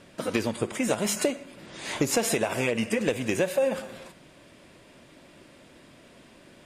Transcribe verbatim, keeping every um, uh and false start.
des entreprises à rester. Et ça, c'est la réalité de la vie des affaires.